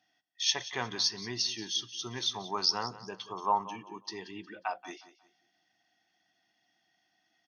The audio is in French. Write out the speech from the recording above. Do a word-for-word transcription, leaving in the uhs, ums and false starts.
Chacun de ces messieurs soupçonnait son voisin d'être vendu au terrible abbé.